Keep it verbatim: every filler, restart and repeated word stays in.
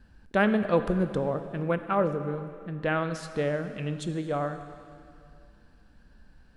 Diamond opened the door and went out of the room and down the stair and into the yard.